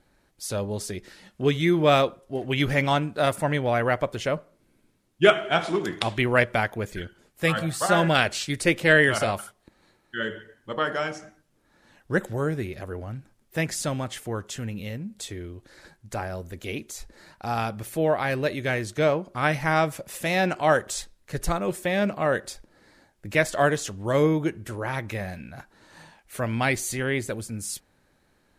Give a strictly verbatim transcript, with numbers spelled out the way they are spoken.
So we'll see. Will you uh, will you hang on uh, for me while I wrap up the show? Yeah, absolutely. I'll be right back with you. Thank right, you bye. so much. You take care of yourself. Okay. Bye-bye, guys. Rick Worthy, everyone. Thanks so much for tuning in to Dial the Gate. Uh, before I let you guys go, I have fan art. Kitano fan art. The guest artist, Rogue Dragon. From my series that was in